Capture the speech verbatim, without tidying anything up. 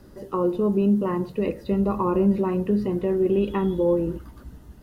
There has also been plans to extend the Orange Line to Centreville and Bowie.